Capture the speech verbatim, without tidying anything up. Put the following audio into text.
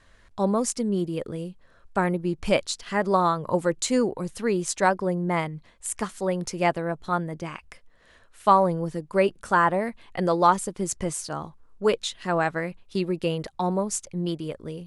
Almost immediately, Barnaby pitched headlong over two or three struggling men scuffling together upon the deck, falling with a great clatter and the loss of his pistol, which, however, he regained almost immediately.